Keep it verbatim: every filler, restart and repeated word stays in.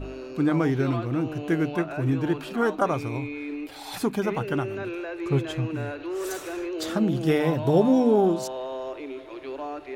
뭐냐 뭐 이러는 거는 그때그때 본인들의 필요에 따라서 계속해서 바뀌어 나갑니다. 그렇죠. 네. 참 이게 너무